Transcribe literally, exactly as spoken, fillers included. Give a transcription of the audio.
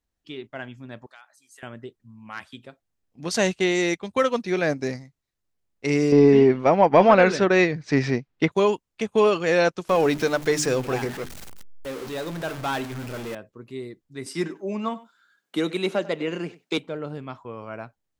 que para mí fue una época sinceramente mágica. Vos sabés que concuerdo contigo, la gente. Eh, Sí, vamos, vamos vamos a a hablar hablarle. sobre. Sí, sí. ¿Qué juego, qué juego era tu favorito en la P S dos, por Mira, ejemplo? te, te voy a comentar varios en realidad, porque decir uno, creo que le faltaría el respeto a los demás juegos, ¿verdad?